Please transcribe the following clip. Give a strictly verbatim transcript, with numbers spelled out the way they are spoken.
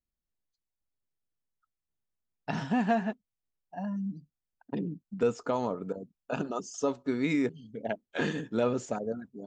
ده سكامر ده. نصاب كبير. لا بس عجبتني.